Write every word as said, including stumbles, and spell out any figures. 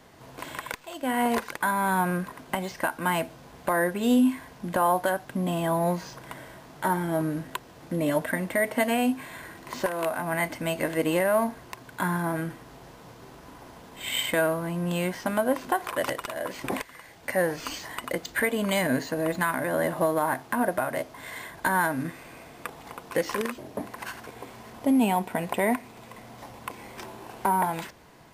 Hey guys, um, I just got my Barbie dolled up nails um, nail printer today, so I wanted to make a video um, showing you some of the stuff that it does, because it's pretty new, so there's not really a whole lot out about it. Um, this is the nail printer. Um,